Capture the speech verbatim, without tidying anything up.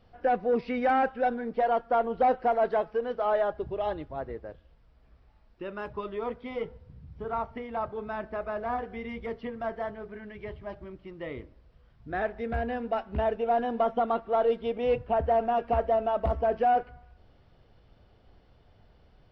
fuhşiyat ve münkerattan uzak kalacaksınız ayat-ı Kur'an ifade eder. Demek oluyor ki sırasıyla bu mertebeler biri geçilmeden öbürünü geçmek mümkün değil. Merdivenin, merdivenin basamakları gibi kademe kademe basacak,